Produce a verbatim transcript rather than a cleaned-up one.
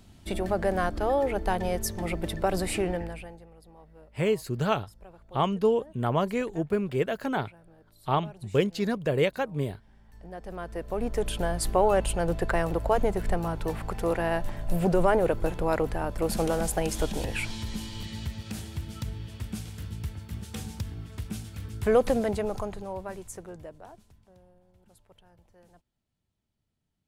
Zwrócić uwagę na to, że taniec może być bardzo silnym narzędziem rozmowy. Hey Sudha, am do namage upem ged akana. Am bañ chinhap dareyakat meya. Na tematy polityczne, społeczne dotykają dokładnie tych tematów, które w budowaniu repertuaru teatru są dla nas najistotniejsze. W lutym będziemy kontynuowali cykl debat rozpoczęty na